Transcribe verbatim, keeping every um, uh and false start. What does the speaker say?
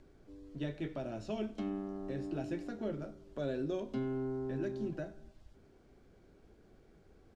ya que para sol es la sexta cuerda, para el do es la quinta